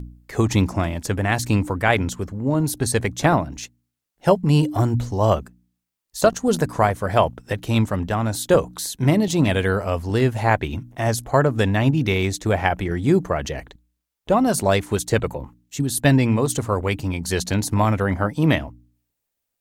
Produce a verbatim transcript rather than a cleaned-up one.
Coaching clients have been asking for guidance with one specific challenge: help me unplug. Such was the cry for help that came from Donna Stokes, managing editor of Live Happy, as part of the ninety days to a Happier You project. Donna's life was typical. She was spending most of her waking existence monitoring her email.